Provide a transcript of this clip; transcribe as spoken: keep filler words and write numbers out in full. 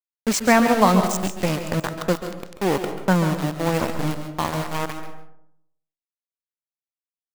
We scrambled along the steep banks and got close to the pool that foamed and boiled beneath the falling water.